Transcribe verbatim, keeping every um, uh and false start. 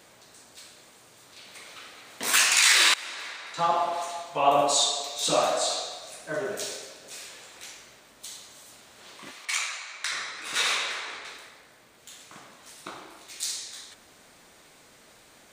Top, bottoms, sides, everything.